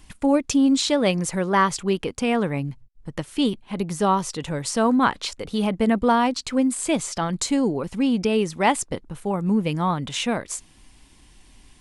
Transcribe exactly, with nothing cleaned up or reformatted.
fourteen shillings her last week at tailoring, but the feat had exhausted her so much that he had been obliged to insist on two or three days' respite before moving on to shirts.